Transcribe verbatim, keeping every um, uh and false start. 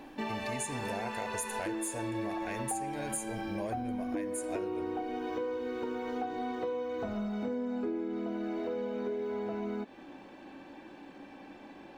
In diesem Jahr gab es dreizehn Nummer eins Singles und neun Nummer eins Alben.